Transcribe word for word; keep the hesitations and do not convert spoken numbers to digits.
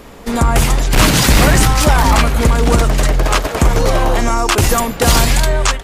First blood, I'ma do my work, and I hope it don't die.